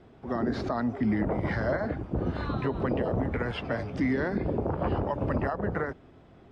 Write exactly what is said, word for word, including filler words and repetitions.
अफगानिस्तान की लेडी है जो पंजाबी ड्रेस पहनती है और पंजाबी ड्रेस